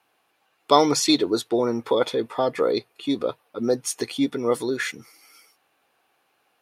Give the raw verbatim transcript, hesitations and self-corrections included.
Balmaceda was born in Puerto Padre, Cuba, amidst the Cuban Revolution.